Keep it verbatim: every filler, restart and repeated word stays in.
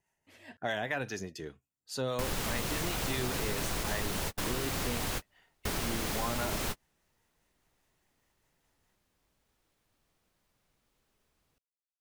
All right, I got a Disney do. So my Disney do is I really think if you wanna.